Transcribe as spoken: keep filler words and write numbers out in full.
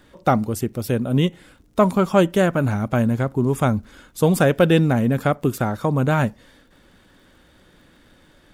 ต่ำกว่า สิบเปอร์เซ็นต์ อันนี้ต้องค่อยๆแก้ปัญหาไปนะครับคุณผู้ฟังสงสัยประเด็นไหนนะครับปรึกษาเข้ามาได้